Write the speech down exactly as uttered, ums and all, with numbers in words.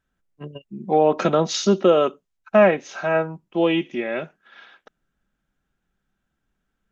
嗯，我可能吃的泰餐多一点，